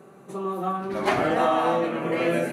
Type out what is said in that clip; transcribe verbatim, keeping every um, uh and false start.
समाधान